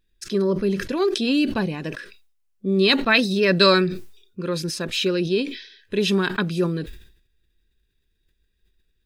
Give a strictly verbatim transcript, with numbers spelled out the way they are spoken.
Скинула по электронке и порядок. «Не поеду», — грозно сообщила ей, прижимая объемный